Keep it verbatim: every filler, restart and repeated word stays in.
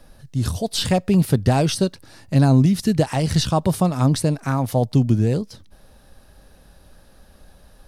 die Gods schepping verduistert en aan liefde de eigenschappen van angst en aanval toebedeelt?